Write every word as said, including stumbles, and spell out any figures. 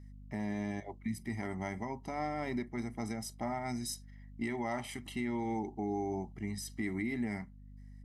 É, o príncipe Harry vai voltar e depois vai fazer as pazes. E eu acho que o, o príncipe William